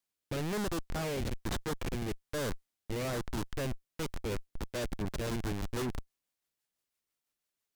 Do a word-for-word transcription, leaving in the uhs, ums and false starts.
My limited powers of description return, were I to attempt to fix it, that intends in place.